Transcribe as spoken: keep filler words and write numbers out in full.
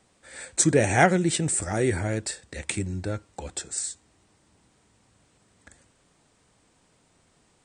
zu der herrlichen Freiheit der Kinder Gottes.